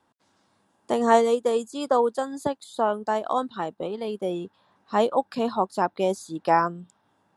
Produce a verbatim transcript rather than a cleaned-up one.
定係你哋知道珍惜上帝安排畀你哋喺屋企學習嘅時間